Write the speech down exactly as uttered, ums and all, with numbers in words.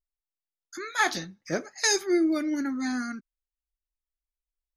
Imagine if everyone went around